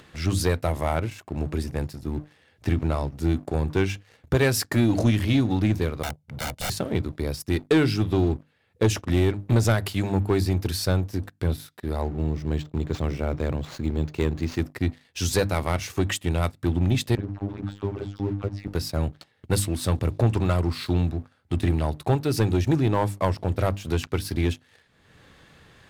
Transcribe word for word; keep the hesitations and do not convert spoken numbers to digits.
José Tavares como presidente do Tribunal de Contas. Parece que Rui Rio, o líder da, da oposição e do P S D, ajudou a escolher, mas há aqui uma coisa interessante que penso que alguns meios de comunicação já deram seguimento, que é a notícia de que José Tavares foi questionado pelo Ministério Público sobre a sua participação na solução para contornar o chumbo do Tribunal de Contas em dois mil e nove aos contratos das parcerias